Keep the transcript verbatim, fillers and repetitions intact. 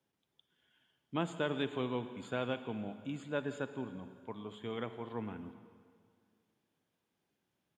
Más tarde fue bautizada como Isla de Saturno por los geógrafos romanos.